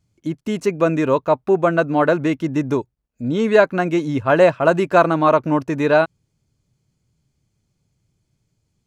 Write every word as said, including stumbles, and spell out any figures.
ಇತ್ತೀಚಿಗ್ ಬಂದಿರೋ ಕಪ್ಪು ಬಣ್ಣದ್ ಮಾಡೆಲ್ ಬೇಕಿದ್ದಿದ್ದು. ನೀವ್ಯಾಕ್ ನಂಗೆ ಈ ಹಳೇ ಹಳದಿ ಕಾರ್ನ ಮಾರೋಕ್ ನೋಡ್ತಿದೀರ?